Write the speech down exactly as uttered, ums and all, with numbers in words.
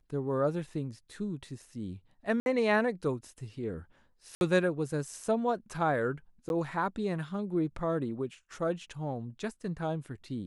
There were other things too to see, and many anecdotes to hear, so that it was a somewhat tired, though happy and hungry party which trudged home just in time for tea.